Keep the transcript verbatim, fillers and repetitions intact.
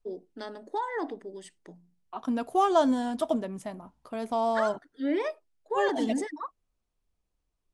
어, 나는 코알라도 보고 싶어. 아, 근데 코알라는 조금 냄새나. 그래서 왜? 코알라 코알라 냄새 나?